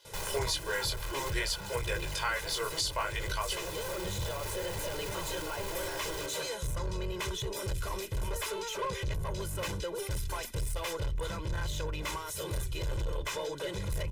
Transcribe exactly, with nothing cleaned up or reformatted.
Point spreads to prove his point that the Tide deserve a spot in the college football. So many moves you wanna call me Kama Sutra. If I was older, we could spike the soda, but I'm not shorty mine, so let's get a little bolder.